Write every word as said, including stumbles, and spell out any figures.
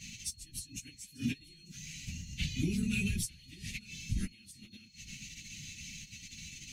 Tips and tricks for video. Go over to my website.